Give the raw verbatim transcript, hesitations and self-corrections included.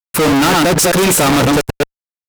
ಫೋನ್ನ touch screen ಸಾಮರ್ಥ್ಯ